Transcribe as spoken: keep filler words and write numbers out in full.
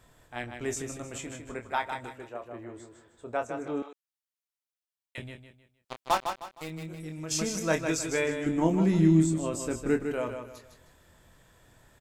and place it in the machine and put it back in the fridge after use. So that's a little in, in machines like this where you normally use a separate uh,